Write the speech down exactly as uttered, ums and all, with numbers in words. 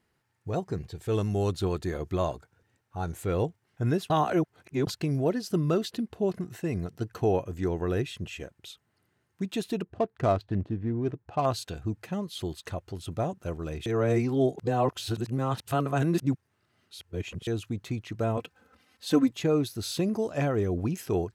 Welcome to Phil and Maud's audio blog. I'm Phil, and this are asking what is the most important thing at the core of your relationships. We just did a podcast interview with a pastor who counsels couples about their relationships, as we teach about. So we chose the single area we thought